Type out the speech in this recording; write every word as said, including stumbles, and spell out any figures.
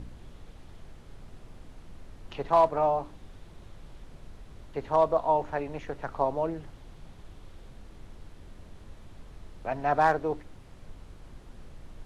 کتاب را کتاب آفرینش و تکامل و نبرد و